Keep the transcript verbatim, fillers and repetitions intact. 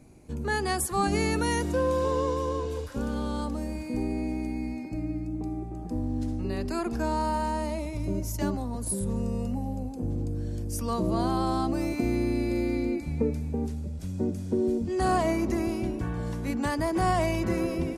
мене своїми думками. Не торкайся мого суму словами. Не йди від мене, не йди,